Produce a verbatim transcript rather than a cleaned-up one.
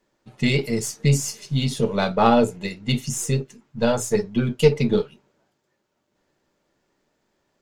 L'indemnité est spécifiée sur la base des déficits dans ces deux catégories.